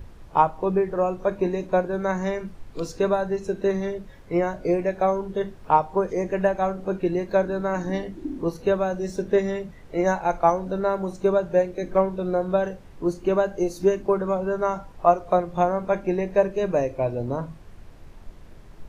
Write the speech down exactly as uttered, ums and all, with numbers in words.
आपको विड्रॉल पर क्लिक कर देना है। उसके बाद देख सकते हैं यहाँ ऐड अकाउंट, आपको एक अकाउंट पर क्लिक कर देना है। उसके बाद देख सकते हैं यहाँ अकाउंट नाम, उसके बाद बैंक अकाउंट नंबर, उसके बाद एस बी आई कोड भर देना और कन्फर्म पर क्लिक करके बैक आ जाना।